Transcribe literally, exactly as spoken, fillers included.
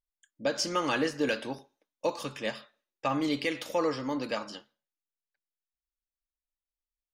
Bâtiments à l'est de la tour, ocre clair, parmi lesquels trois logements de gardiens.